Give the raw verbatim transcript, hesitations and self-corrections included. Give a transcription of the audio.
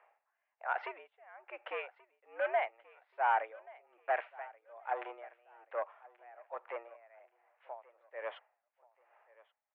Ma si dice anche che non è necessario un perfetto allineamento per ottenere foto stereoscopiche.